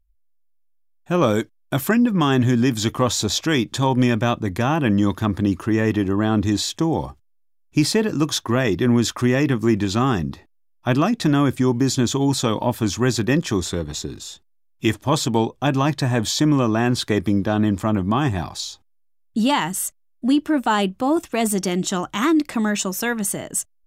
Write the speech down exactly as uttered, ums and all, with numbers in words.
Hello. A friend of mine who lives across the street told me about the garden your company created around his store. He said it looks great and was creatively designed. I'd like to know if your business also offers residential services. If possible, I'd like to have similar landscaping done in front of my house. Yes, we provide both residential and commercial services.